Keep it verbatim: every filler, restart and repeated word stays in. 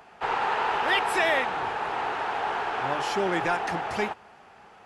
It's in! Well, surely that complete...